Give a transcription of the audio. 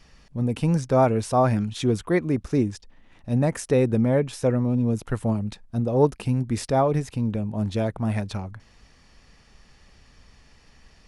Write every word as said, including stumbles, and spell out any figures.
When the king's daughter saw him, she was greatly pleased, and next day the marriage ceremony was performed, and the old king bestowed his kingdom on Jack my Hedgehog.